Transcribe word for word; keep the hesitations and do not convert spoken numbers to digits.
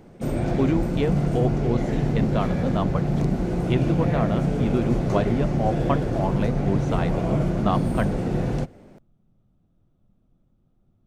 ഒരു M O O C എന്താണെന്ന് നാം പഠിച്ചു. എന്തുകൊണ്ടാണ് ഇതൊരു വലിയ ഓപ്പൺ ഓൺലൈൻ കോഴ്സ് ആയതെന്നും നാം കണ്ടു.